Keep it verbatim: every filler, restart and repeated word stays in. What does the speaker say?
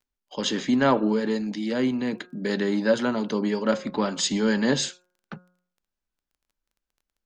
Josefina Guerendiainek bere idazlan autobiografikoan zioenez.